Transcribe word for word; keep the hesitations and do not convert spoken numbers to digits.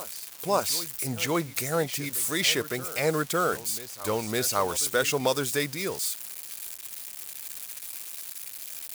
Plus, enjoy guaranteed free shipping and returns. Don't miss our special Mother's Day deals.